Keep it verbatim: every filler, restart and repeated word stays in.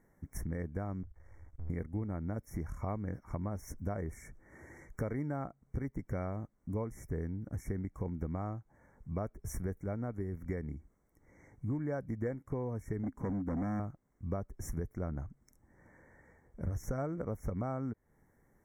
צמאי דם מארגון הנאצי חמאס דאעש, קרינה פריטיקה גולדשטיין, השם ייקום דמה, בת סבטלנה ויבגני, יוליה דידנקו, השם ייקום דמה, בת סבטלנה, רס"ל רב סמל